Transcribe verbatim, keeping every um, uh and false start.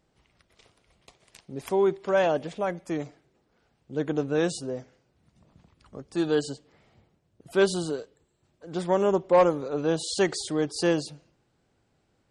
Before we pray, I'd just like to look at a verse there, or two verses. The first is just one little part of verse six where it says,